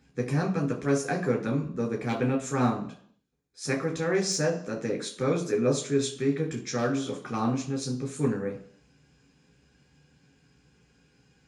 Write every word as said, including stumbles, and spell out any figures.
The camp and the press echoed them, though the cabinet frowned. Secretaries said that they exposed the illustrious speaker to charges of clownishness and buffoonery.